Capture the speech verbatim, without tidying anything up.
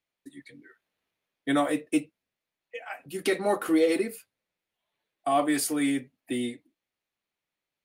that you can do. You know, it, it you get more creative. Obviously, the